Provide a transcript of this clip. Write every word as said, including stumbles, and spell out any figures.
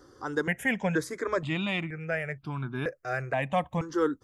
அந்த மிட்ஃபீல்ட் கொஞ்சம் சீக்கிரமா ஜெல் ஆயிருக்குன்னு தான் எனக்கு தோணுது. அண்ட் ஐ தாட் கொஞ்சம்